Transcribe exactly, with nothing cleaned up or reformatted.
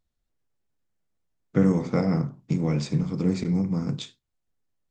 Pero, o sea, igual si nosotros hicimos match.